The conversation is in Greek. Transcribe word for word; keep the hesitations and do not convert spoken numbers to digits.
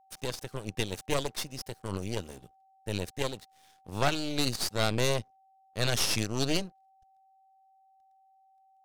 η τελευταία λέξη της τεχνολογίας, λέει. Τελευταία λέξη. Βάλεις δαμέ ένα σιρούδι